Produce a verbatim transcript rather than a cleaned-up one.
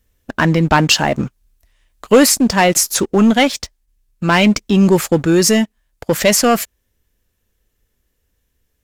an den Bandscheiben. Größtenteils zu Unrecht, meint Ingo Froboese, Professor